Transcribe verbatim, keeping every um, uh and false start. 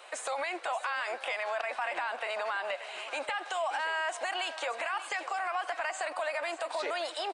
In questo momento anche ne vorrei fare tante di domande. Intanto eh, Sberlicchio, grazie ancora una volta per essere in collegamento con sì. noi.